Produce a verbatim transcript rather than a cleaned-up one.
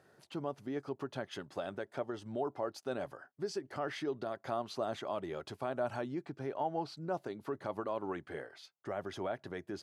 two-month vehicle protection plan that covers more parts than ever. Visit carshield.com slash audio to find out how you could pay almost nothing for covered auto repairs. Drivers who activate this